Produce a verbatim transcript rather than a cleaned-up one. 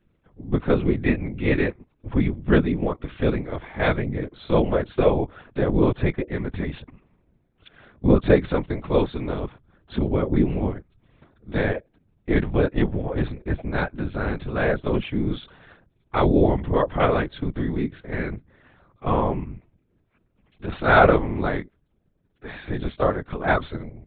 because we didn't get it, we really want the feeling of having it, so much so that we'll take an imitation. We'll take something close enough to what we want that it it, it it's, it's not designed to last. Those shoes, I wore them for probably like two, three weeks, and um, the side of them, like, they just started collapsing